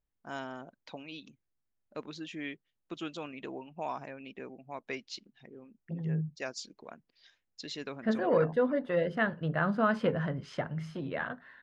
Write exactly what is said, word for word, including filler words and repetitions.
呃同意，而不是去不尊重你的文化，还有你的文化背景，还有你的嗯。价值观，这些都很可是我重要。就会觉得，像你刚刚说要写的很详细啊，